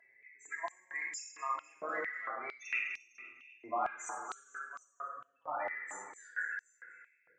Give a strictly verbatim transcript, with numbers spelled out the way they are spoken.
By